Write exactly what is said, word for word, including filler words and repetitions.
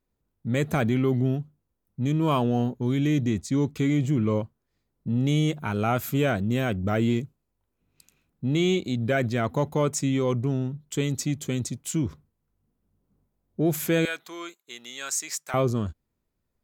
mẹ́tàdínlógún nínú àwọn orílẹ̀-èdè tí ó kéré jù lọ ní àlàáfíà ní àgbáyé. Ní ìdajì àkọ́kọ́ ti ọdún twenty twenty-two, ó fẹ́rẹ̀ tó ènìyàn six thousand